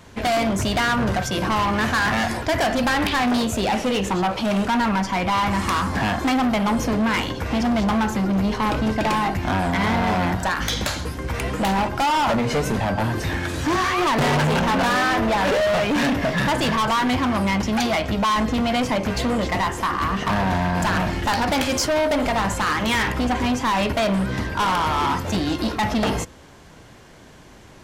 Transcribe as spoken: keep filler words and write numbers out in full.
เป็นสีดำกับสีทองนะคะถ้าเกิดที่บ้านใครมีสีอะคริลิกสำหรับเพ้นท์ก็นำมาใช้ได้นะคะไม่จำเป็นต้องซื้อใหม่ไม่จำเป็นต้องมาซื้อเป็นยี่ห้อพี่ก็ได้อ่าจ้ะแล้วก็อันนี้ไม่ใช่สีทาบ้านอย่าเลยสีทาบ้านอย่าเลยถ้าสีทาบ้านไม่ทำกับงานชิ้นใหญ่ๆที่บ้านที่ไม่ได้ใช้ทิชชู่หรือกระดาษสาค่ะจ้ะแต่ถ้าเป็นทิชชู่เป็นกระดาษสาเนี่ยพี่จะให้ใช้เป็นสีอะคริลิก